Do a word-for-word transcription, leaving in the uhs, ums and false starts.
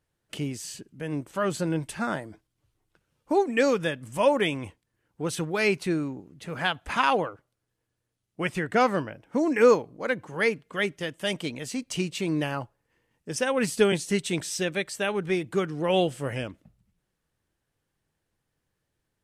He's been frozen in time. Who knew that voting was a way to, to have power with your government? Who knew? What a great, great thinking. Is he teaching now? Is that what he's doing? He's teaching civics? That would be a good role for him.